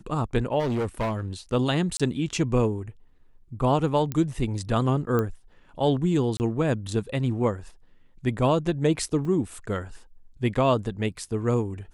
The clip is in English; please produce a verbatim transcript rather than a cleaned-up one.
up in all your farms, the lamps in each abode. God of all good things done on earth, all wheels or webs of any worth, the God that makes the roof girth, the God that makes the road.